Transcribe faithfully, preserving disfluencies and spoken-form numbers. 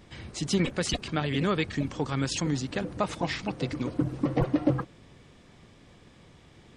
Sitting Pacific Mariveno avec une programmation musicale pas franchement techno.